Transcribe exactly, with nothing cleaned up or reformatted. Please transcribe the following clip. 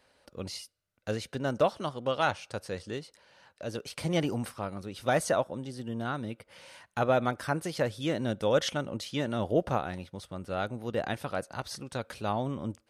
Und ich, also ich bin dann doch noch überrascht tatsächlich. Also ich kenne ja die Umfragen, also ich weiß ja auch um diese Dynamik, aber man kann sich ja hier in Deutschland und hier in Europa eigentlich, muss man sagen, wo der einfach als absoluter Clown und